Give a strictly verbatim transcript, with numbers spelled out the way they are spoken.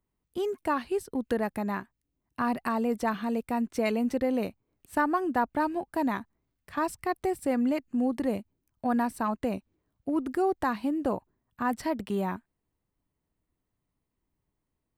ᱤᱧ ᱠᱟᱺᱦᱤᱥ ᱩᱛᱟᱹᱨ ᱟᱠᱟᱱᱟ ᱟᱨ ᱟᱞᱮ ᱡᱟᱦᱟᱸ ᱞᱮᱠᱟᱱ ᱪᱮᱹᱞᱮᱧᱡᱽ ᱨᱮᱞᱮ ᱥᱟᱢᱟᱝ ᱫᱟᱯᱨᱟᱢᱚᱜ ᱠᱟᱱᱟ, ᱠᱷᱟᱥ ᱠᱟᱨᱛᱮ ᱥᱮᱢᱞᱮᱫ ᱢᱩᱫᱽᱨᱮ ᱚᱱᱟ ᱥᱟᱶᱛᱮ ᱩᱫᱜᱟᱹᱣ ᱛᱟᱦᱮᱱ ᱫᱚ ᱟᱡᱷᱟᱴ ᱜᱮᱭᱟ ᱾